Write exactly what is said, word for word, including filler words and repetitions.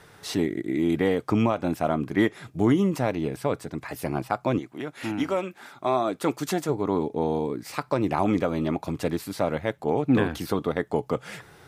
실에 근무하던 사람들이 모인 자리에서 어쨌든 발생한 사건이고요. 음. 이건 어 좀 구체적으로 어 사건이 나옵니다. 왜냐하면 검찰이 수사를 했고 또 네. 기소도 했고 그